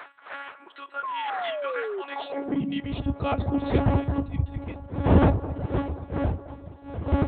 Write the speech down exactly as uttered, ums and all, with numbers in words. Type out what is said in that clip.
অনেক শিল্পী নিবিষ্ট কাজ করছে।